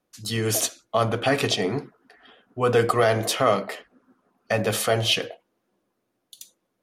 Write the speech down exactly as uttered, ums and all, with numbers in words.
Used on the packaging were the Grand Turk and the Friendship.